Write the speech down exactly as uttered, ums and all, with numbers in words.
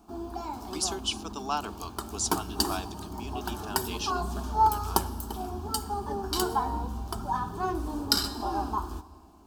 Research for the latter book was funded by the Community Foundation for Northern Ireland.